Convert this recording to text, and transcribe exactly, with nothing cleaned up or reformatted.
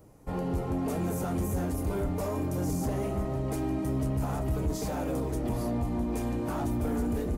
When the sun sets, we're both the same. Half in the shadows, half burned in